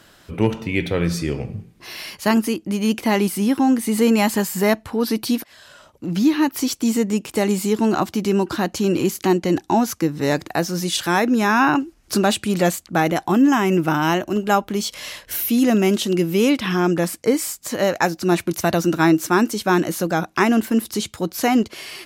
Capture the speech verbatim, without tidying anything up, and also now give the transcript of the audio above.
Durch Digitalisierung. Sagen Sie, die Digitalisierung, Sie sehen ja, es ist sehr positiv. Wie hat sich diese Digitalisierung auf die Demokratie in Estland denn ausgewirkt? Also Sie schreiben ja zum Beispiel, dass bei der Online-Wahl unglaublich viele Menschen gewählt haben. Das ist, also zum Beispiel zwanzig dreiundzwanzig waren es sogar einundfünfzig Prozent.